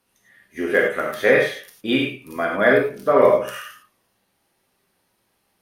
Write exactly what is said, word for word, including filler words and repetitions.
Josep Francesc i Manuel d'Alòs.